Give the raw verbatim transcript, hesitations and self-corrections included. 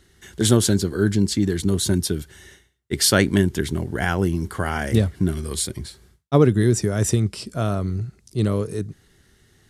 There's no sense of urgency. There's no sense of excitement. There's no rallying cry. Yeah. None of those things. I would agree with you. I think, um, you know, it,